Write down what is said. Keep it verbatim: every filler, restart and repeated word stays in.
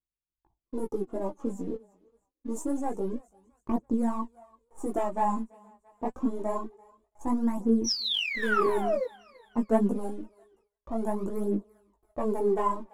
लोगोफोरा फुजियो। बिसोर जादों आटिया, सुदाबा, पाखंडा, सानमाहि, लिंग्रेन, आगानद्रेन, पंगानद्रेन, पंगानबा,